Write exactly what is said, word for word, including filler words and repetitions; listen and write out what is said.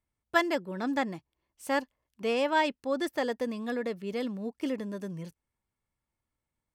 അപ്പന്റെ ഗുണം തന്നെ! സർ, ദയവായി പൊതുസ്ഥലത്ത് നിങ്ങളുടെ വിരൽ മൂക്കിലിടുന്നത് നിർ